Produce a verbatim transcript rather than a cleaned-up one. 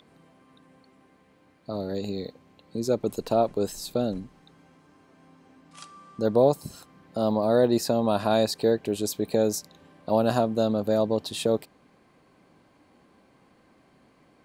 Oh, right here. He's up at the top with Sven. They're both um, already some of my highest characters just because I want to have them available to showcase.